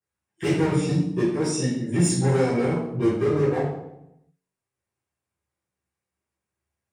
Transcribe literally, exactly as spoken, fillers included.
Ridolfi est aussi vice-gouverneur de Bénévent.